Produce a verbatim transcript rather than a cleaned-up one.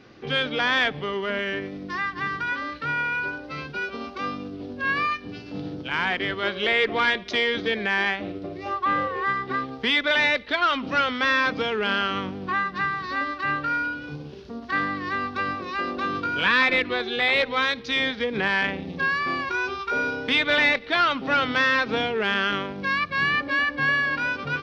Just laugh away. Like it was late one Tuesday night. People had come from miles around. Like it was late one Tuesday night. People had come from miles around.